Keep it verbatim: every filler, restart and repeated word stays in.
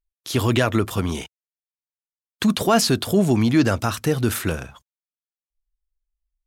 Qui regarde le premier? Tous trois se trouvent au milieu d'un parterre de fleurs.